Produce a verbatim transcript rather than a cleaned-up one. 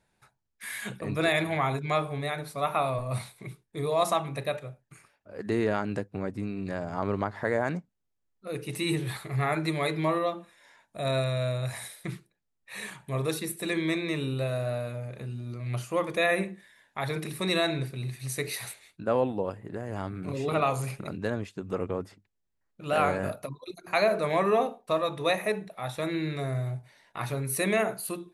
انت ربنا يعينهم على دماغهم يعني بصراحة. بيبقوا أصعب من الدكاترة. ليه عندك معيدين آه، عملوا معاك حاجة يعني؟ كتير. أنا عندي معيد مرة آه، مرضاش يستلم مني ال- المشروع بتاعي عشان تليفوني رن في ال- في السكشن. لا والله، لا يا عم، مش والله العظيم. عندنا مش للدرجة دي. لا عند، آه. طب اقول لك حاجه، ده مره طرد واحد عشان عشان سمع صوت